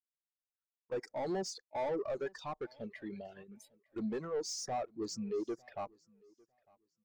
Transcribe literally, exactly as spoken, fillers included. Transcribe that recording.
Like almost all other copper country mines, the mineral sought was native copper.